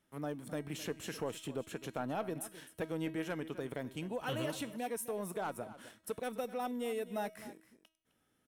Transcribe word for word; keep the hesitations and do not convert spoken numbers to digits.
w, naj, w najbliższej przyszłości do przeczytania, więc tego nie bierzemy tutaj w rankingu, ale ja się w miarę z tobą zgadzam. Co prawda dla mnie jednak